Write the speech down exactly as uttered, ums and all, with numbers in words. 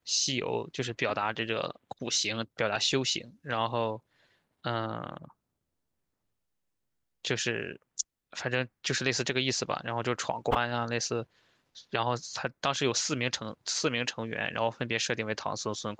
西游就是表达这个苦行，表达修行，然后嗯，就是反正就是类似这个意思吧。然后就闯关啊，类似，然后他当时有四名成四名成员，然后分别设定为唐僧、孙悟